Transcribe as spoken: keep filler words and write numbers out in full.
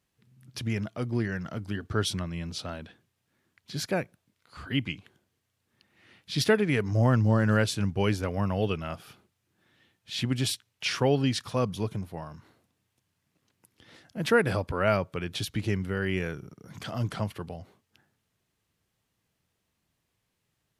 to be an uglier and uglier person on the inside. Just got creepy. She started to get more and more interested in boys that weren't old enough. She would just troll these clubs looking for them. I tried to help her out, but it just became very uh, uncomfortable.